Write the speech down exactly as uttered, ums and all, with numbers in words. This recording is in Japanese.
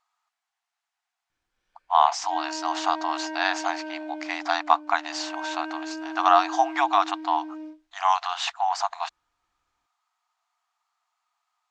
まあそうですね、おっしゃる通りですね。最近もう携帯ばっかりですし、おっしゃる通りですね。だから本業界はちょっといろいろと試行錯誤